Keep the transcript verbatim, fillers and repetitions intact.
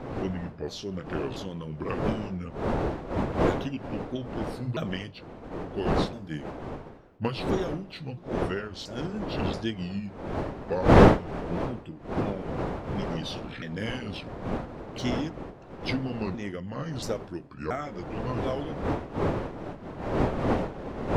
quando ele passou naquela zona umbralina, aquilo tocou profundamente o coração dele. Mas foi a última conversa antes dele ir para o encontro com o ministro Genésio que, de uma maneira mais apropriada, Dona Laura